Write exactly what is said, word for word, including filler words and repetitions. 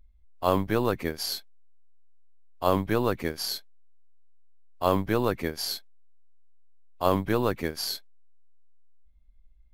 umbilicus, umbilicus, umbilicus, umbilicus.